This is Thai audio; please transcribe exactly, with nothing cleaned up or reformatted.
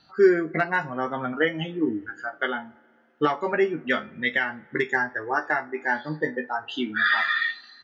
คือพนักงานของเรากำลังเร่งให้อยู่นะครับกำลังเราก็ไม่ได้หยุดหย่อนในการบริการแต่ว่าการบริการต้องเป็นไปตามคิวนะครับ